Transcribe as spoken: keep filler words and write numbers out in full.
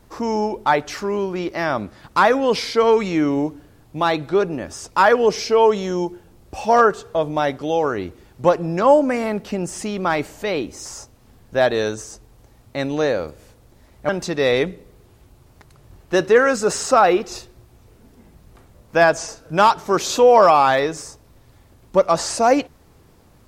who I truly am. I will show you my goodness. I will show you part of my glory. But no man can see my face, that is, and live. And today, that there is a sight that's not for sore eyes, but a sight